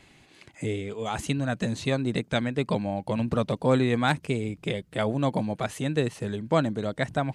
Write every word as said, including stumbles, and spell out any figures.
eh, haciendo una atención directamente como con un protocolo y demás que, que, que a uno como paciente se lo imponen, pero acá estamos